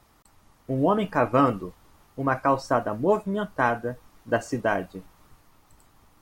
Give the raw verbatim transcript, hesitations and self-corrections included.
Um homem cavando uma calçada movimentada da cidade.